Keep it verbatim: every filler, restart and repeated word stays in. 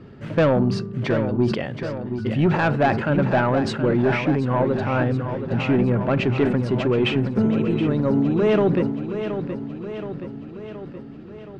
films during the weekend. If you have that kind of balance where you're shooting all the time and shooting in a bunch of different situations, but maybe doing a little bit